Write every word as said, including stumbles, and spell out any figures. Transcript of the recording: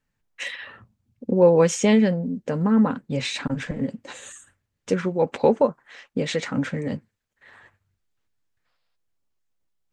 我我先生的妈妈也是长春人，就是我婆婆也是长春人。